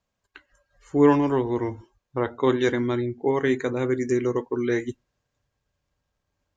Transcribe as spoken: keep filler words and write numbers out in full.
Furono loro a raccogliere a malincuore i cadaveri dei loro colleghi.